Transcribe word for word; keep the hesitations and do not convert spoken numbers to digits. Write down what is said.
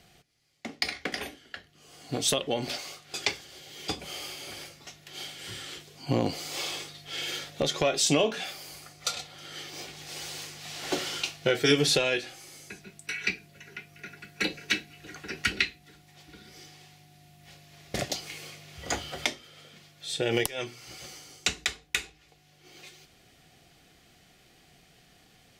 What's that one? Well, that's quite snug. Now for the other side. Same again.